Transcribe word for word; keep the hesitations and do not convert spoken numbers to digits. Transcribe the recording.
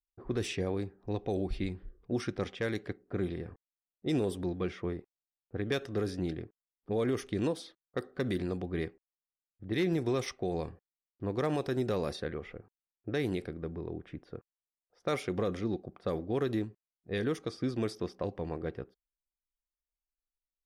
Худощавый, лопоухий, уши торчали, как крылья. И нос был большой. Ребята дразнили. У Алешки нос, как кобель на бугре. В деревне была школа, но грамота не далась Алёше. Да и некогда было учиться. Старший брат жил у купца в городе, и Алешка с измальства стал помогать отцу.